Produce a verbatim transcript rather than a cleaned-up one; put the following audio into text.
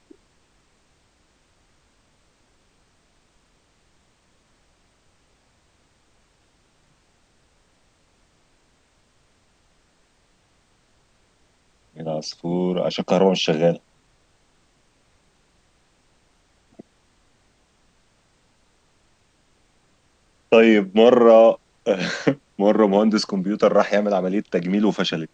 العصفور عشان الكهرباء مش شغالة. طيب مرة مرة مهندس كمبيوتر راح يعمل عملية تجميل وفشلت.